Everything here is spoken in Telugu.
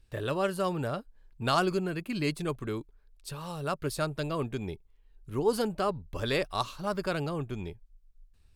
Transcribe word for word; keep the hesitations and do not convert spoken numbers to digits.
తెల్లవారుజామున నాలుగున్నరకి లేచినప్పుడు చాలా ప్రశాంతంగా ఉంటుంది, రోజంతా భలే ఆహ్లాదకరంగా ఉంటుంది.